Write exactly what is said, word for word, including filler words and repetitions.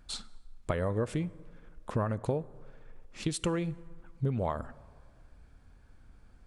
biography, chronicle, history, memoir.